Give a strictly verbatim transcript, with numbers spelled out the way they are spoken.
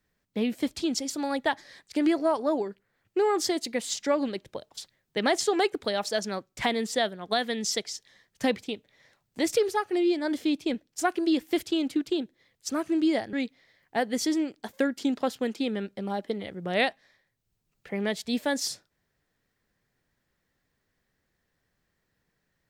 maybe fifteen, say something like that. It's going to be a lot lower. New Orleans Saints are going to struggle to make the playoffs. They might still make the playoffs as a ten and seven, eleven and six type of team. This team's not going to be an undefeated team. It's not going to be a fifteen and two team. It's not going to be that. Uh, this isn't a thirteen plus win team, in, in my opinion, everybody. Right? Pretty much defense.